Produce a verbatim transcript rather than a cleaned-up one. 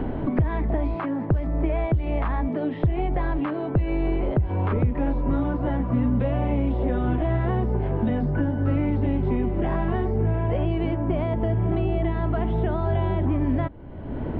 Как тащил в постели, от души там люби. Прикоснуться к тебе еще раз, вместо тысячи фраз. Ты ведь этот мир обошел ради нас.